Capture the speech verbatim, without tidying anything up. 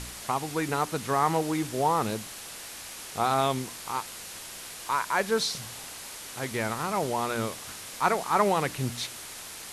Probably not the drama we've wanted. Um, I, I, I just, again, I don't want to, I don't, I don't want to continue.